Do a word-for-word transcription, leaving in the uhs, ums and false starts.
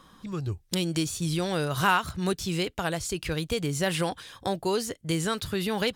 Kimono. Une décision euh, rare, motivée par la sécurité des agents, en cause des intrusions répétées.